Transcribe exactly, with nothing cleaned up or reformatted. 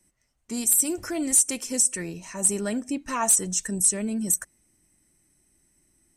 The "Synchronistic History" has a lengthy passage concerning his